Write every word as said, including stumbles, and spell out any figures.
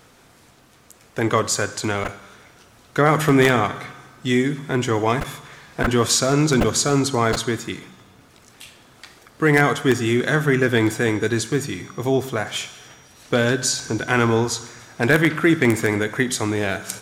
Then God said to Noah, "Go out from the ark, you and your wife, and your sons and your sons' wives with you. Bring out with you every living thing that is with you, of all flesh, birds and animals, and every creeping thing that creeps on the earth.